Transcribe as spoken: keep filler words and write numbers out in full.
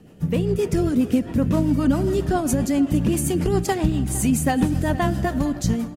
Venditori che propongono ogni cosa, gente che si incrocia e si saluta ad alta voce.